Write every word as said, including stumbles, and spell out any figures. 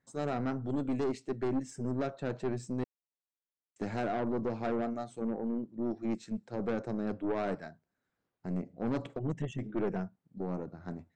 Buna rağmen bunu bile işte belli sınırlar çerçevesinde işte her avladığı hayvandan sonra onun ruhu için Tavbe Atana'ya dua eden, hani ona ona teşekkür eden bu arada hani